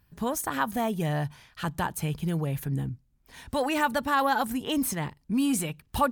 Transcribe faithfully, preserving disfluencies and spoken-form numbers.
supposed to have their year had that taken away from them. But we have the power of the internet, music, podcasts,